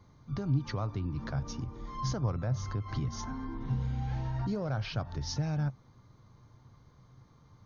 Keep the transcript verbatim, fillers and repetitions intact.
dăm nicio altă indicație, să vorbească piesa. E ora șapte seara.